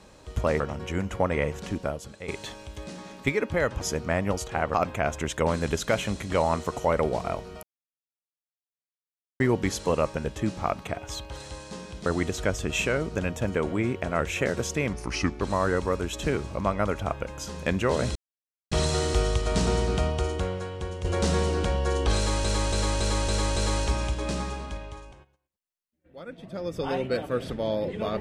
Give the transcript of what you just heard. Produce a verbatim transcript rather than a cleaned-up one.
played on June twenty-eighth, two thousand eight. If you get a pair of puzzles at Manuel's Tavern podcasters going, the discussion can go on for quite a while. We will be split up into two podcasts, where we discuss his show, the Nintendo Wii, and our shared esteem for Super Mario Bros. two, among other topics. Enjoy! Why don't you tell us a little bit, first of all, Bob,